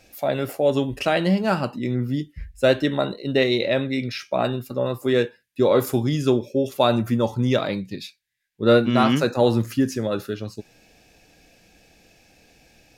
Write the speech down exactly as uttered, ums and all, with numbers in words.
Final Four so einen kleinen Hänger hat irgendwie, seitdem man in der E M gegen Spanien verloren hat, wo ja die Euphorie so hoch war wie noch nie eigentlich. Oder mhm. nach zwanzig vierzehn war es vielleicht auch so.